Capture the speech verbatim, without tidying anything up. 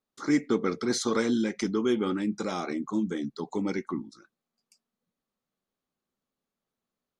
scritto per tre sorelle che dovevano entrare in convento come recluse.